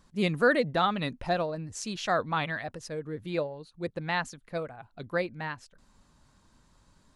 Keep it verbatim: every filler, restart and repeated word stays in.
The inverted dominant pedal in the C-sharp minor episode reveals, with the massive coda, a great master.